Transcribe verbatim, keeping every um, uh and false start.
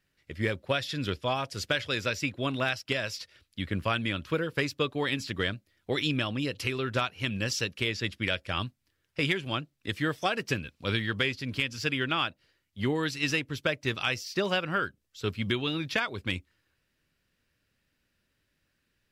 If you have questions or thoughts, especially as I seek one last guest, you can find me on Twitter, Facebook, or Instagram, or email me at taylor dot himness at k s h b dot com. Hey, here's one. If you're a flight attendant, whether you're based in Kansas City or not, yours is a perspective I still haven't heard. So if you'd be willing to chat with me,